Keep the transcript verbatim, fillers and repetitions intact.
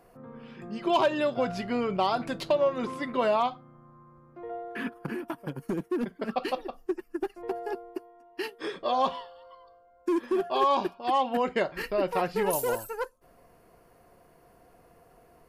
이거 하려고 지금 나한테 천 원을 쓴 거야? 아, 아, 아 머리야. 자, 다시 봐봐.